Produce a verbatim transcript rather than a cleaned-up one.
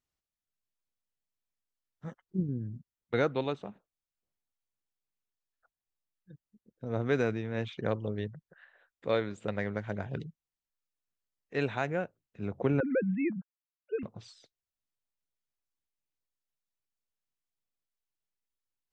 بجد والله صح. مهبدة دي، ماشي يلا بينا. طيب استنى اجيب لك حاجة حلوة. ايه الحاجة اللي كل ما تزيد تنقص؟